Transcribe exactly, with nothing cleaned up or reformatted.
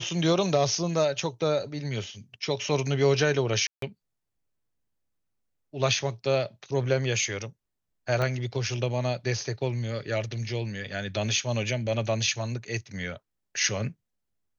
diyorum da aslında çok da bilmiyorsun. Çok sorunlu bir hocayla uğraşıyorum. Ulaşmakta problem yaşıyorum. Herhangi bir koşulda bana destek olmuyor, yardımcı olmuyor. Yani danışman hocam bana danışmanlık etmiyor şu an.